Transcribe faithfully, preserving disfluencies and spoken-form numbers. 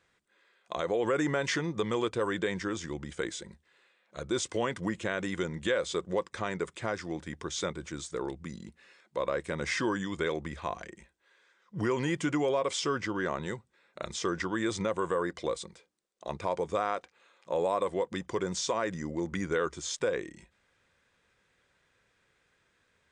I've already mentioned the military dangers you'll be facing. At this point, we can't even guess at what kind of casualty percentages there will be, but I can assure you they'll be high. We'll need to do a lot of surgery on you, and surgery is never very pleasant. On top of that, a lot of what we put inside you will be there to stay.